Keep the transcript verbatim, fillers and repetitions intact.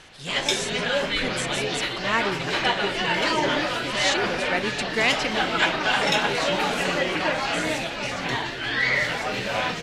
Yes, the princess was glad he left her with me. She was ready to grant him a